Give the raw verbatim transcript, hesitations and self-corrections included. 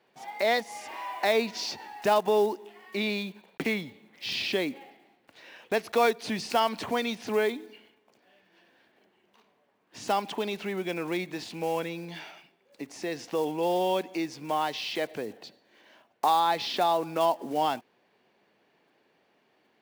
S H E E P, sheep. Let's go to Psalm twenty-three. Psalm twenty-three we're going to read this morning. It says, the Lord is my shepherd. I shall not want.